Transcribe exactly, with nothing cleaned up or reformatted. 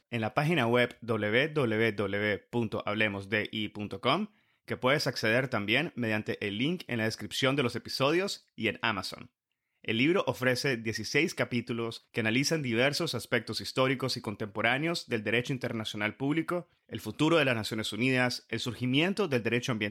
en la página web doble u doble u doble u punto hablemos de i punto com, que puedes acceder también mediante el link en la descripción de los episodios y en Amazon. El libro ofrece dieciséis capítulos que analizan diversos aspectos históricos y contemporáneos del derecho internacional público, el futuro de las Naciones Unidas, el surgimiento del derecho ambiental